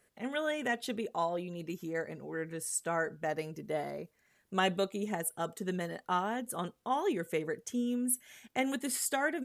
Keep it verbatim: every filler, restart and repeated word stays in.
And really, that should be all you need to hear in order to start betting today. MyBookie has up-to-the-minute odds on all your favorite teams, and with the start of